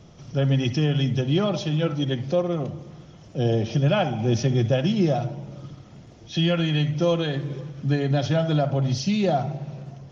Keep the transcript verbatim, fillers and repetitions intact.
del Ministerio del Interior, señor director eh, general de Secretaría, señor director eh, de Nacional de la Policía,